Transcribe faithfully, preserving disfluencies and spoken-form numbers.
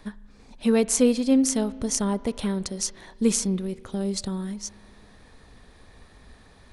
who had seated himself beside the countess, listened with closed eyes.